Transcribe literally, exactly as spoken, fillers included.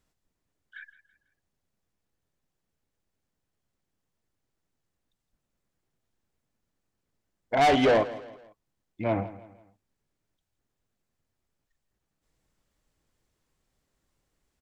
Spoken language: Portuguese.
Aí, ó. Não.